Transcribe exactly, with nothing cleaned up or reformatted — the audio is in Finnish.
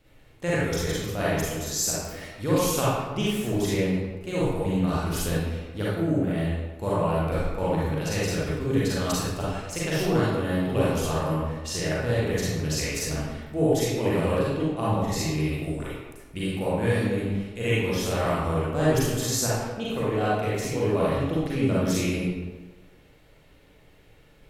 terveyskeskuspäivystyksessä, jossa diffuusien keuhkohingahdusten ja kuumeen korvalämpö kolmekymmentäseitsemän pilkku yhdeksän astetta sekä suurentuneen tulehdusarvon C R P yhdeksänkymmentäseitsemän vuoksi oli aloitettu amoksisiliinikuuri. Viikkoa myöhemmin erikoissairaanhoidon päivystyksessä mikrobilääkkeeksi oli vaihdettu klintamysiini